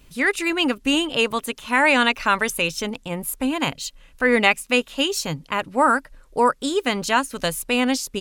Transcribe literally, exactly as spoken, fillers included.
You're dreaming of being able to carry on a conversation in Spanish for your next vacation, at work, or even just with a Spanish speaker.